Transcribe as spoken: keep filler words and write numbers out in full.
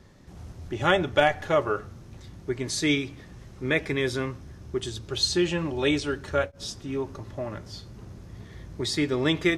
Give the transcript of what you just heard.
Behind the back cover, we can see the mechanism, which is precision laser cut steel components. We see the linkage